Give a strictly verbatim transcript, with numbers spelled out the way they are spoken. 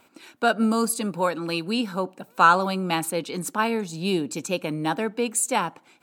But most importantly, we hope the following message inspires you to take another big step